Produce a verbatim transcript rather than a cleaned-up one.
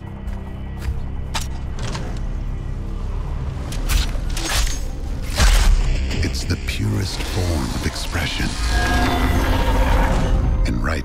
It's the purest form of expression. And right